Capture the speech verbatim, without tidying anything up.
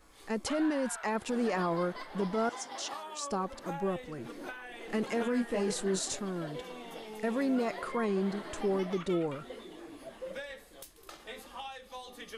At ten minutes after the hour, the bus stopped abruptly, and every face was turned. Every neck craned toward the door.